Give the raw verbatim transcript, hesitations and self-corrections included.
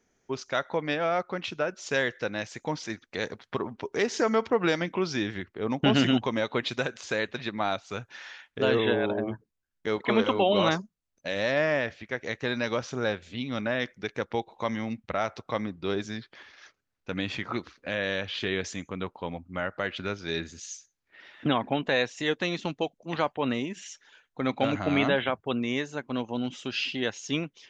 buscar comer a quantidade certa, né? Se consigo, que é- pro- esse é o meu problema, inclusive. Eu não consigo comer a quantidade certa de massa. Exagera. Eu, É. eu, Porque é co- muito eu bom, né? gosto. É, fica aquele negócio levinho, né? Daqui a pouco come um prato, come dois e também fico é, cheio assim quando eu como, a maior parte das vezes. Não, acontece. Eu tenho isso um pouco com japonês. Quando eu como Aham. comida japonesa, quando eu vou num sushi assim.